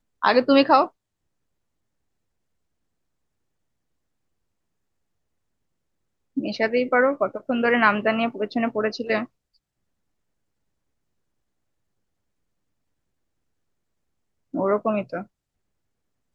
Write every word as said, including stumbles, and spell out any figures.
আগে তুমি খাও। মেশাতেই পারো, কতক্ষণ ধরে নামটা নিয়ে পেছনে পড়েছিলে। ওরকমই তো।